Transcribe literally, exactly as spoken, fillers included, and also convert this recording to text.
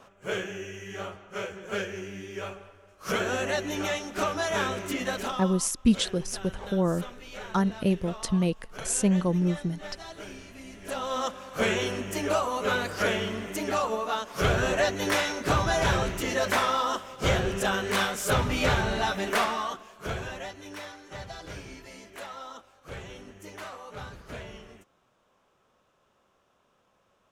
I was speechless with horror, unable to make a single movement.